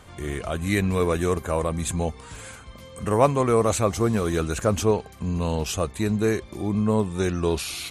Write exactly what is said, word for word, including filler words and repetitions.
eh, allí en Nueva York ahora mismo, robándole horas al sueño y al descanso, nos atiende uno de los